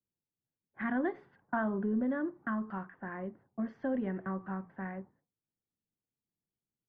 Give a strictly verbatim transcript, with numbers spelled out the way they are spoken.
Catalysts are aluminum alkoxides or sodium alkoxides.